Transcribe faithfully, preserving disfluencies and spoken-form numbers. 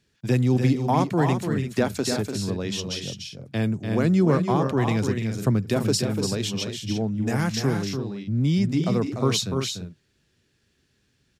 then you'll then be you'll operating, be operating from a deficit, deficit in relationship. relationship. And, and when you when are you operating, are operating as a, from a deficit, from a deficit in relationship, relationship, you will naturally, naturally need the other person, person